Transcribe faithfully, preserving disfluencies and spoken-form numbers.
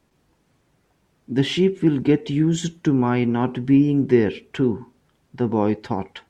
The sheep will get used to my not being there, too, the boy thought.